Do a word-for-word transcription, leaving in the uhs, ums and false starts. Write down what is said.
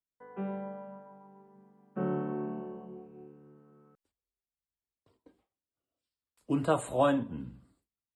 Unter Freunden.